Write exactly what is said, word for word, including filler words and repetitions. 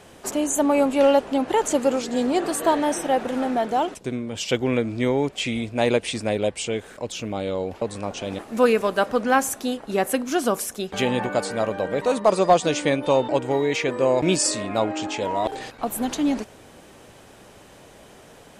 Za moją wieloletnią pracę, wyróżnienie, dostanę srebrny medal. W tym szczególnym dniu ci najlepsi z najlepszych otrzymają odznaczenie. Wojewoda podlaski Jacek Brzozowski. Dzień Edukacji Narodowej. To jest bardzo ważne święto, odwołuje się do misji nauczyciela. Odznaczenie do